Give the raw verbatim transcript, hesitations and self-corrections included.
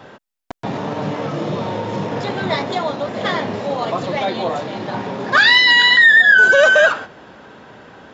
这个软件我都看过，几百年前的。